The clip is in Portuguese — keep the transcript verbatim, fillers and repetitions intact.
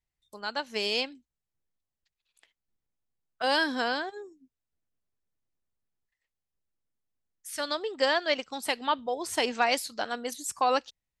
Tipo, nada a ver. Aham. Se eu não me engano, ele consegue uma bolsa e vai estudar na mesma escola